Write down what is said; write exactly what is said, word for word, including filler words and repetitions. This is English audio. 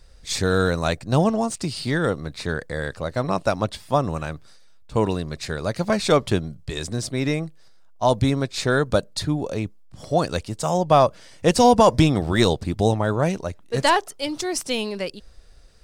Sure, and like no one wants to hear a mature Eric. Like I'm not that much fun when I'm totally mature. Like if I show up to a business meeting, I'll be mature, but to a point. Like it's all about it's all about being real, people. Am I right? Like, but it's, that's interesting that. You-